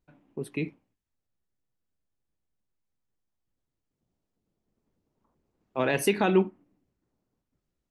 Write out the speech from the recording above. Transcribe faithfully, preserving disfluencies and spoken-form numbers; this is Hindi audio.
उसकी। और ऐसे खा लूं?